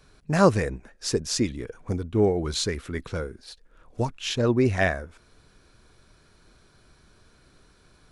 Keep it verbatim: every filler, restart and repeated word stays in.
"Now then," said Celia, when the door was safely closed, "what shall we have?"